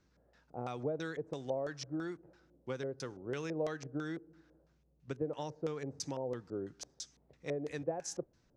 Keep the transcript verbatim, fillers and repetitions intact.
Uh, whether it's a large group, whether it's a really large group, but then also in smaller groups. And, and that's the